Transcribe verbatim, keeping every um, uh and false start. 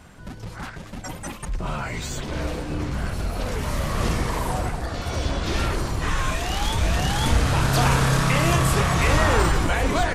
I smell mana. It's in, man.